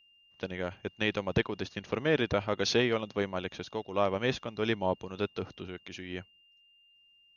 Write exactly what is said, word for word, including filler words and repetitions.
et neid oma tegudest informeerida, aga see ei olnud võimalik, sest kogu laeva meeskond oli maabunud, et õhtusööki süüa.